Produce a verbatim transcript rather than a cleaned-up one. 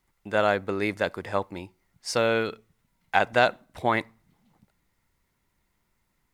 that I believe that could help me. So at that point,